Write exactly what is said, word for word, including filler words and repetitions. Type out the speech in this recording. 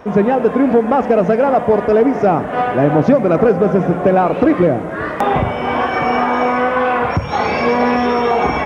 En señal de triunfo, Máscara Sagrada por Televisa. La emoción de la tres veces estelar Triple A.